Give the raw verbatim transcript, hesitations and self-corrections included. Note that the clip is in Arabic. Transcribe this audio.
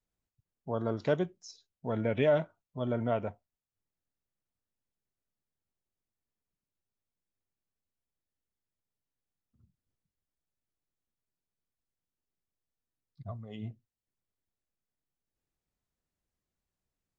ولا الكبد ولا الرئة ولا المعدة؟ هم ايه؟